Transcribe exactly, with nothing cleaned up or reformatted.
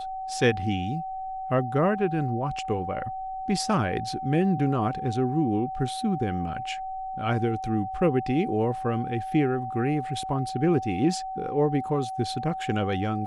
said he, are guarded and watched over. Besides, men do not, as a rule, pursue them much, either through probity or from a fear of grave responsibilities, or because the seduction of a young